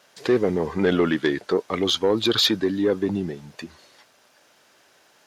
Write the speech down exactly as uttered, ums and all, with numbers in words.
Stevano nell'Oliveto allo svolgersi degli avvenimenti.